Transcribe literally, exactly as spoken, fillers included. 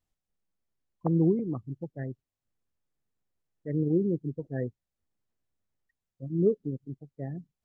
Con núi mà không có cây, chân núi nhưng không có cây, có nước nhưng không có cá.